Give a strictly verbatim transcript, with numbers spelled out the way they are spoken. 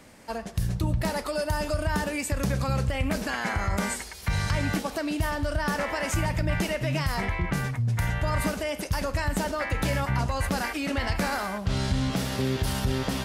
Tu cara color algo raro y ese rubio color techno dance. Hay un tipo está mirando raro, pareciera que me quiere pegar. Por suerte estoy algo cansado, te quiero a vos para irme de acá.